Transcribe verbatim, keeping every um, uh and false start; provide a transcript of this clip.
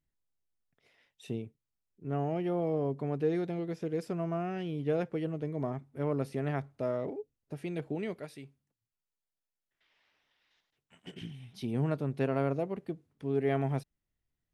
Sí. No, yo, como te digo, tengo que hacer eso nomás y ya después ya no tengo más evaluaciones hasta, uh, hasta fin de junio casi. Sí, es una tontera, la verdad, porque podríamos hacer